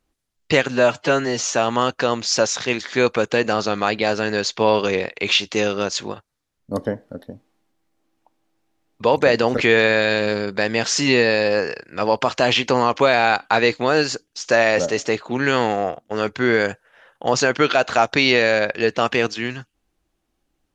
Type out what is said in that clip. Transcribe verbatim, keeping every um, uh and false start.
perdre leur temps nécessairement comme ça serait le cas peut-être dans un magasin de sport, et, etc. Tu vois. OK, OK. Bon, ben donc, euh, ben merci euh, d'avoir partagé ton emploi à- avec moi. C'était, Ben, c'était, c'était cool, là. On, on a un peu, euh, on s'est un peu rattrapé euh, le temps perdu, là.